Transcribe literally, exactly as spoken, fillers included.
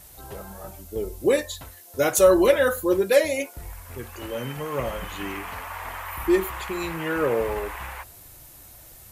Glenmorangie Blue, which, that's our winner for the day. The Glenmorangie fifteen-year-old